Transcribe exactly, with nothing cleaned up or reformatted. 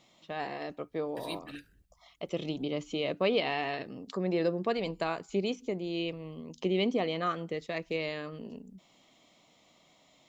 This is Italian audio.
Cioè è proprio Terribile. è terribile, sì. E poi è, mhmm, come dire, dopo un po' diventa si rischia di mhmm, che diventi alienante, cioè che, mhmm